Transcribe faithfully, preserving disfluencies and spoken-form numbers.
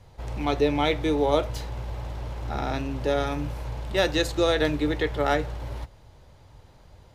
they might be worth. And um, yeah, just go ahead and give it a try.